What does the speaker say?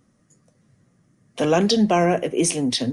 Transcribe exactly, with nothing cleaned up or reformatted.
The London Borough of Islington